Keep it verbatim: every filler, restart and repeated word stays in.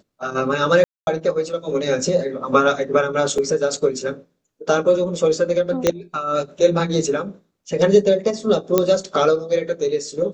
আহ, মানে আমার এক বাড়িতে হয়েছিল, আমার মনে আছে। এক- আমার একবার আমরা সরিষা চাষ করেছিলাম। তো তারপর যখন সরিষা থেকে আমরা তেল আহ, তেল ভাঙিয়েছিলাম, সেখানে যে তেলটা ছিল না, পুরো জাস্ট কালো রঙের একটা তেল এসেছিল।